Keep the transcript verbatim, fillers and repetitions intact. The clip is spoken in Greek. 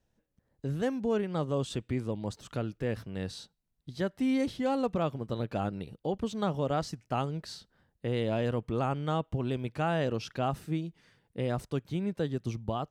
δεν μπορεί να δώσει επίδομα στους καλλιτέχνες γιατί έχει άλλα πράγματα να κάνει, όπως να αγοράσει τάγκς, ε, αεροπλάνα, πολεμικά αεροσκάφη, ε, αυτοκίνητα για τους μπατ